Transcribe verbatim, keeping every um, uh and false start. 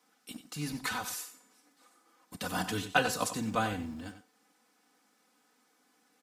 in diesem Kaff. Und da war natürlich alles auf den Beinen, ne?